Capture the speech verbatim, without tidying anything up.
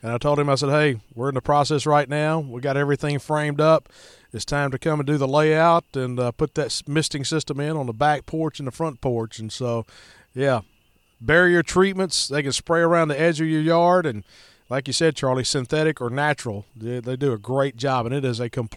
And I told him, I said, hey, we're in the process right now. We got everything framed up. It's time to come and do the layout and uh, put that misting system in on the back porch and the front porch. And so, yeah, barrier treatments, they can spray around the edge of your yard. And like you said, Charlie, synthetic or natural, they, they do a great job. And it is a complete